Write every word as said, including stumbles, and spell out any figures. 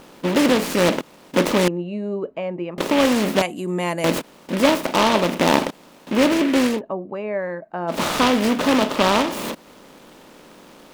leadership between you and the employees that you manage, just all of that. Really being aware of how you come across